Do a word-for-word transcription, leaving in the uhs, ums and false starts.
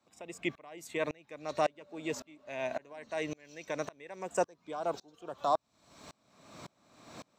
मकसद इसकी price share नहीं करना था या कोई इसकी एडवर्टाइजमेंट नहीं करना था। मेरा मकसद एक प्यारा और खूबसूरत टॉप